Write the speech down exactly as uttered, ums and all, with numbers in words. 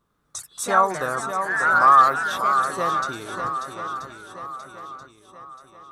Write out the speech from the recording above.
Tell them Marge sent you.